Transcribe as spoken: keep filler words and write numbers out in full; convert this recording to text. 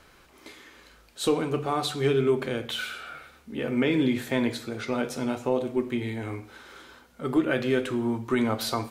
So in the past we had a look at yeah, mainly Phenix flashlights, and I thought it would be um, a good idea to bring up some